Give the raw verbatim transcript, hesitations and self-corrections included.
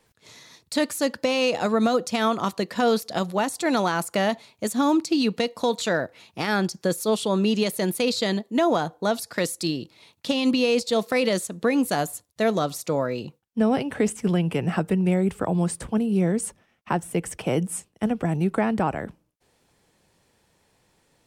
Tooksuk Bay, a remote town off the coast of western Alaska, is home to Yupik culture and the social media sensation Noah Loves Christy. K N B A's Jill Freitas brings us their love story. Noah and Christy Lincoln have been married for almost twenty years, have six kids, and a brand new granddaughter.